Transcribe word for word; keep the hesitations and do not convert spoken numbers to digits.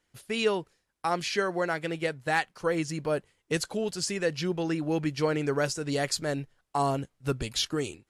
feel, I'm sure we're not going to get that crazy, but it's cool to see that Jubilee will be joining the rest of the X-Men on the big screen.